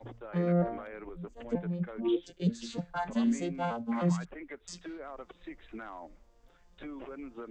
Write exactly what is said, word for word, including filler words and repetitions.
David Meyer was appointed coach. I mean, I think it's two out of six now. Two wins and